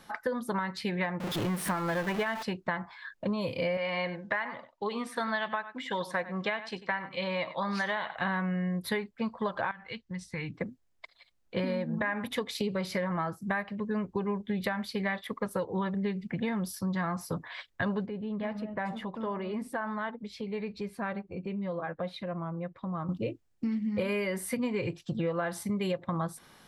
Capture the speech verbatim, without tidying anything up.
baktığım zaman çevremdeki insanlara da gerçekten hani e, ben o insanlara bakmış olsaydım gerçekten e, onlara e, söylediklerin kulak ardı etmeseydim e, ben birçok şeyi başaramazdım. Belki bugün gurur duyacağım şeyler çok az olabilirdi, biliyor musun Cansu? Yani bu dediğin gerçekten Evet, çok çok doğru. doğru. İnsanlar bir şeyleri cesaret edemiyorlar, başaramam, yapamam diye. Hı hı. E, seni de etkiliyorlar, seni de yapamaz